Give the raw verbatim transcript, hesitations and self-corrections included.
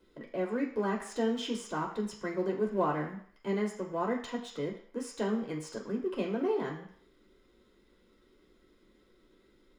At every black stone she stopped and sprinkled it with water, and as the water touched it, the stone instantly became a man.